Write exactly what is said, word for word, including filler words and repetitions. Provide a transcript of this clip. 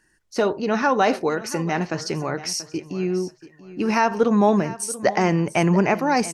So, you know, how life works and manifesting works, you, you have little moments, and, and whenever I